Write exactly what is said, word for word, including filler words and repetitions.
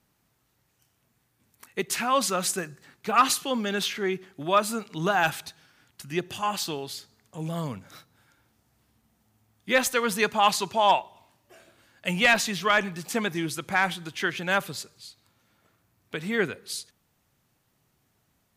It tells us that gospel ministry wasn't left to the apostles alone. Yes, there was the Apostle Paul. And yes, he's writing to Timothy, who's the pastor of the church in Ephesus. But hear this.